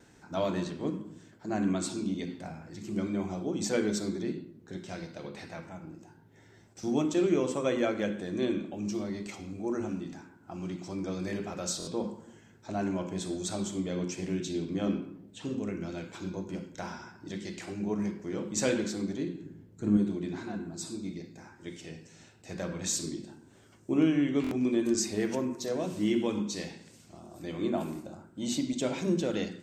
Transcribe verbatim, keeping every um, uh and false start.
나와 내 집은 하나님만 섬기겠다 이렇게 명령하고 이스라엘 백성들이 그렇게 하겠다고 대답을 합니다. 두 번째로 여호수아가 이야기할 때는 엄중하게 경고를 합니다. 아무리 구원과 은혜를 받았어도 하나님 앞에서 우상 숭배하고 죄를 지으면 형벌을 면할 방법이 없다 이렇게 경고를 했고요. 이스라엘 백성들이 그럼에도 우리는 하나님만 섬기겠다 이렇게 대답을 했습니다. 오늘 읽은 본문에는 세 번째와 네 번째 어, 내용이 나옵니다. 이십이 절 한 절에